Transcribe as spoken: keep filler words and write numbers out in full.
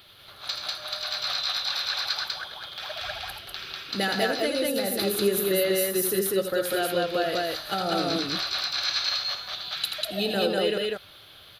Now, now everything is as easy as this. This is the first level, but, um, you know, you know later, later